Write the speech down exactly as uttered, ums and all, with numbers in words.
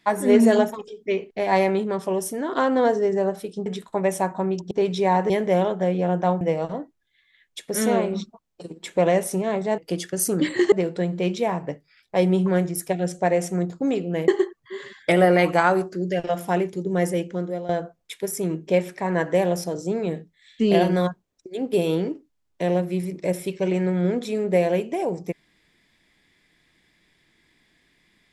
Às vezes ela Uhum. fica. ente- é, Aí a minha irmã falou assim: não, ah, não, às vezes ela fica de conversar com a amiguinha entediada dela, daí ela dá um dela. Tipo assim, ai, já Hum. deu. Tipo, ela é assim, ah, já, porque, tipo assim, deu, eu tô entediada. Aí minha irmã disse que ela se parece muito comigo, né? Ela é legal e tudo, ela fala e tudo, mas aí quando ela, tipo assim, quer ficar na dela sozinha, ela Sim. não assiste ninguém, ela vive, é, fica ali no mundinho dela e deu.